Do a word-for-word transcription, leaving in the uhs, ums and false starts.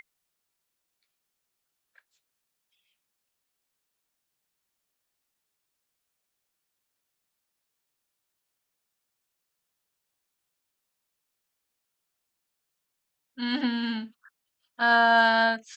嗯哼，呃，